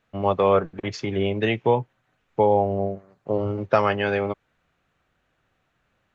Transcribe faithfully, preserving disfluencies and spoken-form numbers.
un motor bicilíndrico con un tamaño de uno